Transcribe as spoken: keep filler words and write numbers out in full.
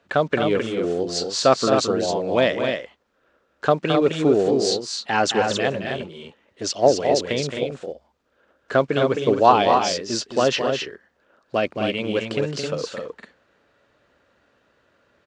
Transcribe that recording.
Company of fools suffers a long way. Company with fools, as with an enemy, is always painful. Company with the wise is pleasure, like meeting with kinsfolk.